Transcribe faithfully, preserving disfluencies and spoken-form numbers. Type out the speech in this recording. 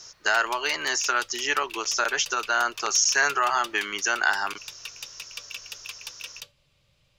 در واقع این استراتژی را گسترش دادن تا سن را هم به میزان اهمیت